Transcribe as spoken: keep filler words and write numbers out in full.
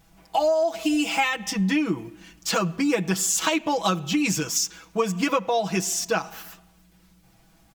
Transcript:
All he had to do to be a disciple of Jesus was give up all his stuff.